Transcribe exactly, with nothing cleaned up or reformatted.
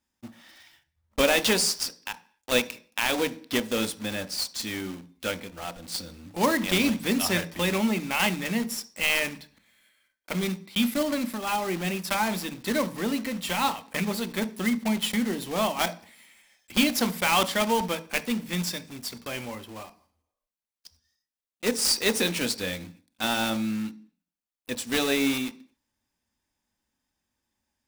But I just, like, I would give those minutes to Duncan Robinson. Or Gabe like, Vincent played only nine minutes, and, I mean, he filled in for Lowry many times and did a really good job and was a good three-point shooter as well. I, he had some foul trouble, but I think Vincent needs to play more as well. It's it's interesting. Um, it's really